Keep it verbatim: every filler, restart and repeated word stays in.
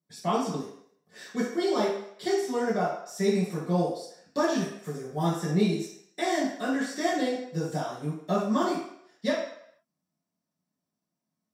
responsibly. With Greenlight, kids learn about saving for goals, budgeting for their wants and needs, and understanding the value of money. Yep,